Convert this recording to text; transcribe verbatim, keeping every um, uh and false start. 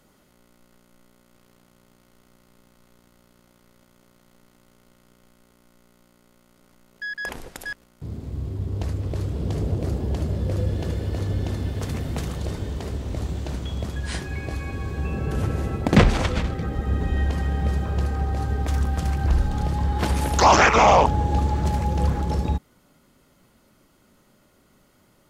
¡Cógelo!